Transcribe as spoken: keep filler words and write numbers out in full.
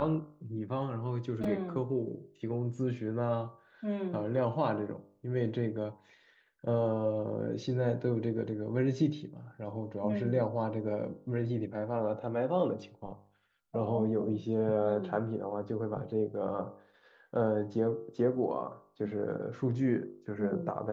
乙方，然后就是给客户提供咨询啊，嗯，啊量化这种，因为这个呃现在都有这个这个温室气体嘛，然后主要是量化这个温室气体排放啊、碳排放的情况，然后有一些产品的话就会把这个呃结结果就是数据就是打在